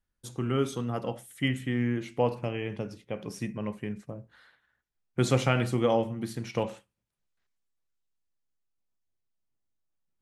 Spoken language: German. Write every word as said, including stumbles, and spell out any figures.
muskulös und hat auch viel, viel Sportkarriere hinter sich gehabt. Das sieht man auf jeden Fall. Höchstwahrscheinlich sogar auf ein bisschen Stoff.